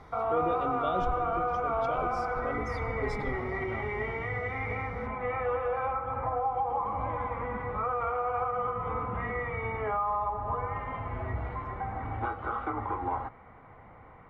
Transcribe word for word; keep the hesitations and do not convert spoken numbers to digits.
Further enlarged articles from Charles Collis Western Now.